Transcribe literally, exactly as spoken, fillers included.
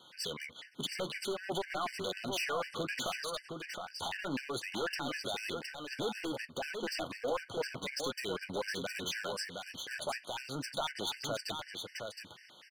We spoke to over outlet and sure could try could try pattern was your time that your time is good to that is some more important to do what's about the source about five thousand doctors trust doctors trust